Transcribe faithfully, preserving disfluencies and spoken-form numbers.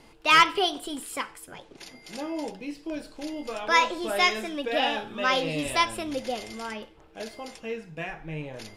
Dad thinks he sucks right now. No, Beast Boy's cool, but I But he play sucks as in the Batman. game. Right? He sucks in the game, right? I just want to play as Batman.